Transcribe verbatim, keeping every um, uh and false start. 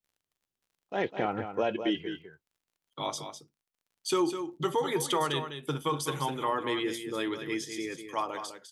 Thanks, Connor. Glad to be here. Awesome. Awesome. So, so before we get started, for the folks at home that aren't maybe as familiar with A Z C and its products,